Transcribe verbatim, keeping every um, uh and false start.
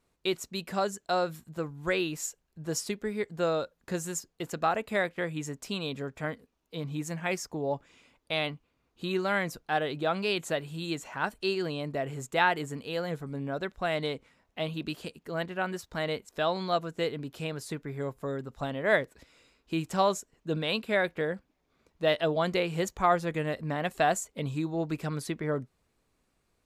it's because of the race, the superhero, the because this it's about a character. He's a teenager, turn and he's in high school, and he learns at a young age that he is half alien, that his dad is an alien from another planet, and he became landed on this planet, fell in love with it, and became a superhero for the planet Earth. He tells the main character that uh, one day his powers are going to manifest, and he will become a superhero